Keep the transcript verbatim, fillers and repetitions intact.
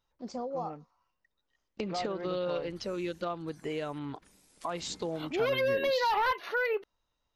Until what? Until the, until you're done with the, um, Ice Storm challenges. What do you mean I had three